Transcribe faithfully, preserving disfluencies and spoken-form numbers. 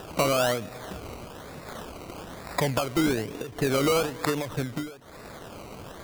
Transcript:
para compartir este dolor que hemos sentido.